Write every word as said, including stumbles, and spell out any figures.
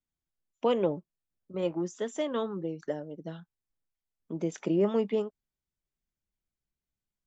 Bueno, me gusta ese nombre, la verdad. Describe muy bien.